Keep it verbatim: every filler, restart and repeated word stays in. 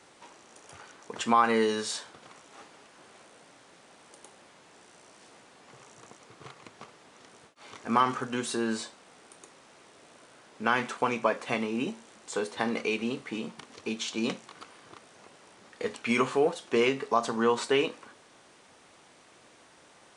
which mine is and mine produces nine twenty by ten eighty, so it's ten eighty p H D. It's beautiful, it's big, lots of real estate.